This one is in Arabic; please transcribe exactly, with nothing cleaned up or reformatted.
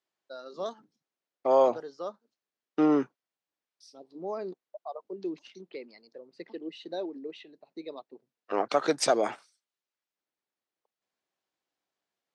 زهر اه شجر الزهر امم مجموع النقط على كل وشين كام؟ يعني انت لو مسكت الوش ده والوش اللي تحتيه جمعتهم. اعتقد سبعة.